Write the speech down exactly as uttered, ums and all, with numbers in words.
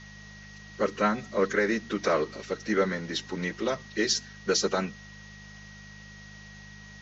Per tant, el crèdit total efectivament disponible és de setanta